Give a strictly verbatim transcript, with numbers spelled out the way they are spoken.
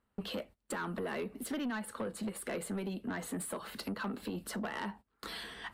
it down below. It's really nice quality viscose and really nice and soft and comfy to wear.